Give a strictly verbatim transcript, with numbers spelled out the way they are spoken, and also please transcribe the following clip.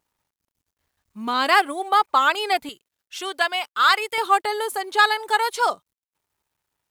મારા રૂમમાં પાણી નથી! શું તમે આ રીતે હોટલનું સંચાલન કરો છો?